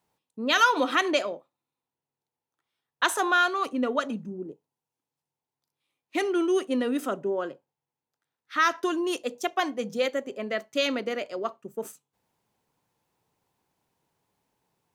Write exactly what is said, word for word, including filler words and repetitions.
Nyalawma hande o asamanu ina waɗi duule hendu ndu ina wifa doole ha tolni e capanɗe jeetati e nder temedere e waktu fof.